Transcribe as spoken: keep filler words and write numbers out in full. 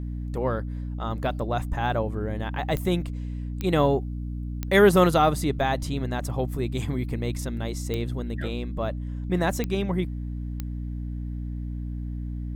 door, um, got the left pad over. And I, I think, you know, Arizona's obviously a bad team, and that's a, hopefully a game where you can make some nice saves, win the yep. game. But, I mean, that's a game where he